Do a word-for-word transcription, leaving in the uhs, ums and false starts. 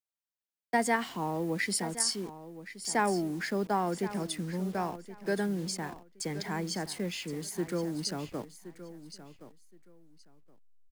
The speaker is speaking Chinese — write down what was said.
大家好，我是小气。下午收到这条群公告，咯噔一下，检查一下，确实四周无小狗。